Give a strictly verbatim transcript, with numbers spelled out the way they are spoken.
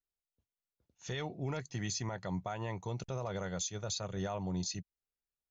Féu una activíssima campanya en contra de l'agregació de Sarrià al municipi.